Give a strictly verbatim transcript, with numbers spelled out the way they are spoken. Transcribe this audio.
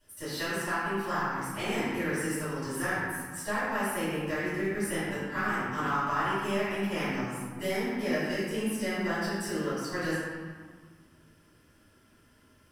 to show-stopping flowers and irresistible desserts. Start by saving thirty-three percent with Prime on all body care and candles. Then get a fifteen stem bunch of tulips for just